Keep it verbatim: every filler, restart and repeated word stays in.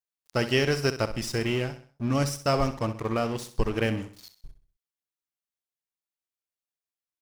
talleres de tapicería no estaban controlados por gremios.